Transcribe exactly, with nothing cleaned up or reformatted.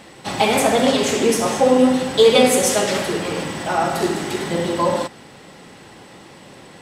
And then suddenly introduce a whole new alien system into, uh, to, to the people.